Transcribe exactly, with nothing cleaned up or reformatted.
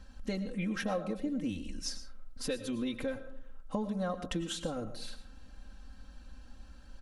Then you shall give him these, said Zulika, holding out the two studs.